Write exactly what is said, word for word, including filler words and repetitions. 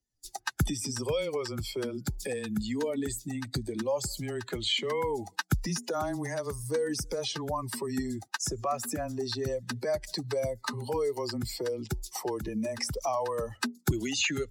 This is Roy Rosenfeld, and you are listening to the Lost Miracle Show. This time we have a very special one for you. Sébastien Léger, back to back, Roy Rosenfeld for the next hour. We wish you a